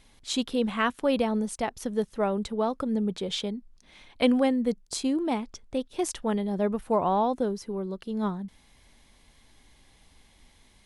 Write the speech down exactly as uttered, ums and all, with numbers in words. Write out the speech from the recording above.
She came halfway down the steps of the throne to welcome the magician, and when the two met, they kissed one another before all those who were looking on.